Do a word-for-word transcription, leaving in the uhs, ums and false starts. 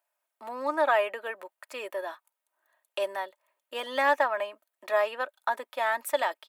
മൂന്ന് റൈഡുകൾ ബുക്ക് ചെയ്തതാ, എന്നാൽ എല്ലാ തവണയും ഡ്രൈവർ അത് ക്യാൻസൽ ആക്കി.